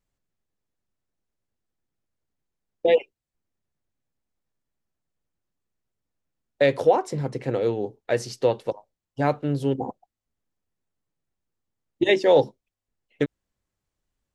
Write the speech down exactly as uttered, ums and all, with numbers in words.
Äh, äh, Kroatien hatte kein Euro, als ich dort war. Die hatten so. Ja, ich auch.